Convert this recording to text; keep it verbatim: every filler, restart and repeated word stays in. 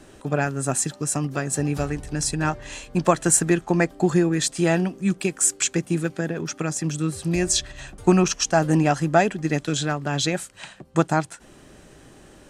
cobradas à circulação de bens a nível internacional. Importa saber como é que correu este ano e o que é que se perspectiva para os próximos doze meses. Connosco está Daniel Ribeiro, diretor-geral da AGEF. Boa tarde.